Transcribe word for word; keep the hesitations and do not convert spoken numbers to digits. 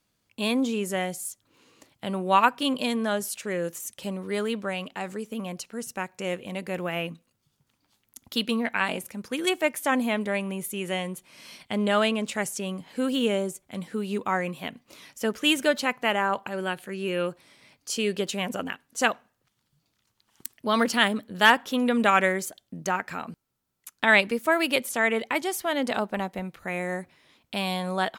in Jesus and walking in those truths can really bring everything into perspective in a good way. Keeping your eyes completely fixed on Him during these seasons and knowing and trusting who He is and who you are in Him. So please go check that out. I would love for you to get your hands on that. So one more time, the kingdom daughters dot com. All right, before we get started, I just wanted to open up in prayer and let